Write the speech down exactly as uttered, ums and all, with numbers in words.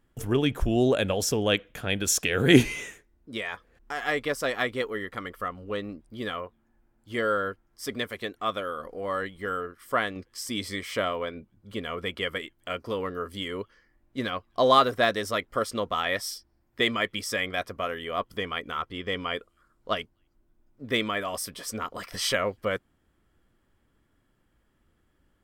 really cool and also like kind of scary. Yeah, I, I guess I, I get where you're coming from when, you know, your significant other or your friend sees your show and, you know, they give a, a glowing review. You know, a lot of that is like personal bias. They might be saying that to butter you up. They might not be. They might like, they might also just not like the show, but